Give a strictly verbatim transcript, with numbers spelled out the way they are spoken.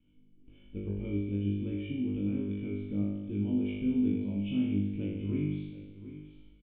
The proposed legislation would allow the Coast Guard to demolish buildings on Chinese-claimed reefs